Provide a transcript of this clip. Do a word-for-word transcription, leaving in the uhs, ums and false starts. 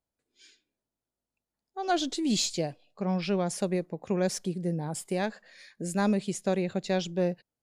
Ona rzeczywiście krążyła sobie po królewskich dynastiach. Znamy historię chociażby